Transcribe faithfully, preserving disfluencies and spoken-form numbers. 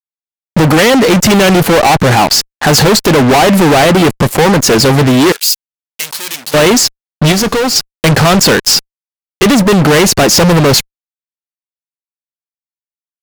The Grand eighteen ninety-four Opera House has hosted a wide variety of performances over the years, including plays, musicals, and concerts. It has been graced by some of the most